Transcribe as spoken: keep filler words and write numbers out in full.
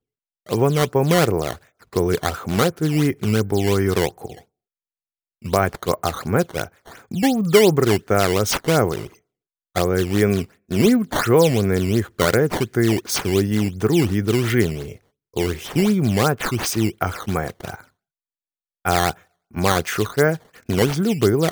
Вона померла, коли Ахметові не було й року. Батько Ахмета був добрий та ласкавий, але він ні в чому не міг перечити своїй другій дружині, лихій мачусі Ахмета. А мачуха не злюбила